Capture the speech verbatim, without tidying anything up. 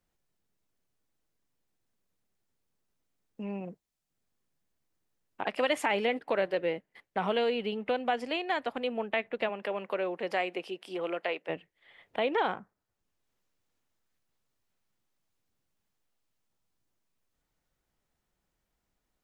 হুম। একেবারে সাইলেন্ট করে দেবে, নাহলে ওই রিংটোন বাজলেই না তখনই মনটা একটু কেমন কেমন করে উঠে যায়, দেখি কি হলো টাইপের, তাই না?